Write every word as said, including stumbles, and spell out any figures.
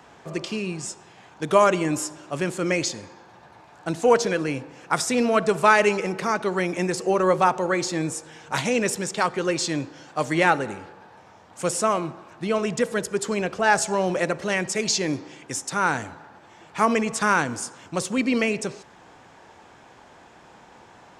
of the keys, the guardians of information. Unfortunately, I've seen more dividing and conquering in this order of operations, a heinous miscalculation of reality. For some, the only difference between a classroom and a plantation is time. How many times must we be made to